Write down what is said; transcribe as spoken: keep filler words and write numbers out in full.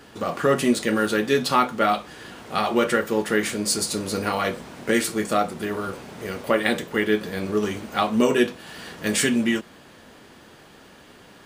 About protein skimmers, I did talk about uh, wet dry filtration systems and how I basically thought that they were, you know, quite antiquated and really outmoded and shouldn't be